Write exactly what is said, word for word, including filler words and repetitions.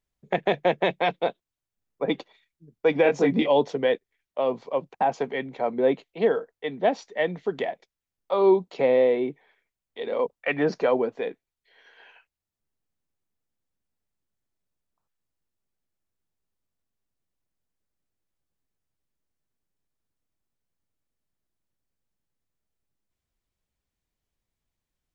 Like like that's like the ultimate of of passive income. Be like, here, invest and forget. Okay, you know, and just go with it.